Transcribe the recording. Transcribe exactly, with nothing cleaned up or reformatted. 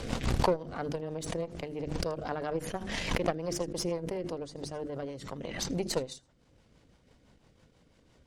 con Antonio Mestre, el director a la cabeza, que también es el presidente de todos los empresarios de Valle de Escombreras. Dicho eso,